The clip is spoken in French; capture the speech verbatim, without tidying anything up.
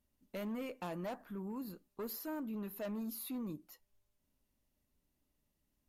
est né à Naplouse au sein d'une famille sunnite.